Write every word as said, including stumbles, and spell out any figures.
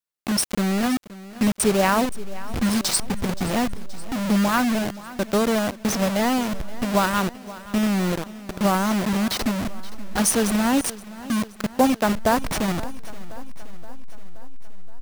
инструмент, материал, физический предмет, бумага, которая позволяет вам, миру, вам лично осознать, в каком контакте